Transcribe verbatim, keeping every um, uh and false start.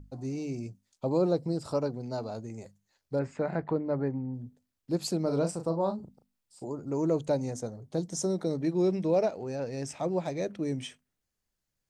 دي هبقول لك مين اتخرج منها بعدين يعني. بس احنا كنا بن لبس المدرسة طبعا في أول- الأولى وتانية ثانوي. تالتة ثانوي كانوا بيجوا يمضوا ورق ويسحبوا حاجات ويمشوا.